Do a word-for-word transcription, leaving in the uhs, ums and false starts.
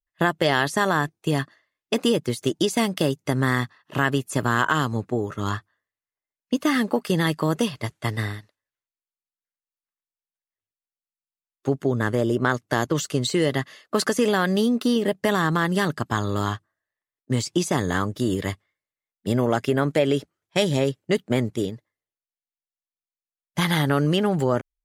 rapeaa salaattia ja tietysti isän keittämää ravitsevaa aamupuuroa. Mitä hän kukin aikoo tehdä tänään? Pupunaveli malttaa tuskin syödä, koska sillä on niin kiire pelaamaan jalkapalloa. Myös isällä on kiire. Minullakin on peli. Hei hei, nyt mentiin. Tänään on minun vuoro.